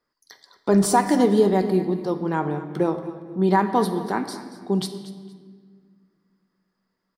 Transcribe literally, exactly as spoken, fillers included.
Pensà que devia haver caigut d'algun arbre, però, mirant pels voltants, constatà